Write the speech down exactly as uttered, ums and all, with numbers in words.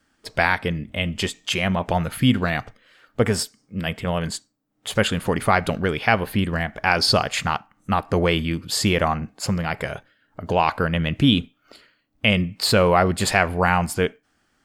back and, and just jam up on the feed ramp, because nineteen elevens, especially in forty-five, don't really have a feed ramp as such, not not the way you see it on something like a, a Glock or an M and P. And so I would just have rounds that